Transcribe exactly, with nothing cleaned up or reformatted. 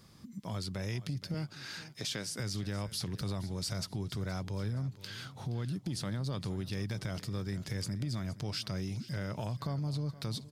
az beépítve, és ez, ez ugye abszolút az angolszász kultúrából jön, hogy bizony az adóügyeidet el tudod intézni, bizony a postai alkalmazott az